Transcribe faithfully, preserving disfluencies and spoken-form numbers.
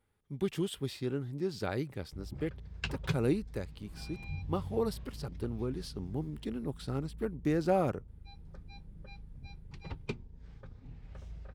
بہٕ چھس وسیلن ہنٛدس ضایع گژھنس پیٹھ تہٕ خلٲیی تحقیق سۭتۍ ماحولس پیٹھ سپدن وٲلس ممکنہٕ نقصانس پیٹھ بیزار۔